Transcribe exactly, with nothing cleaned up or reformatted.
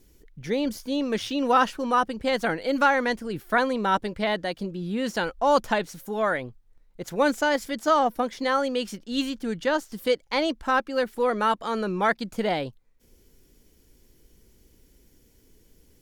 Dream Steam Machine Washable Mopping Pads are an environmentally friendly mopping pad that can be used on all types of flooring. Its one-size-fits-all functionality makes it easy to adjust to fit any popular floor mop on the market today.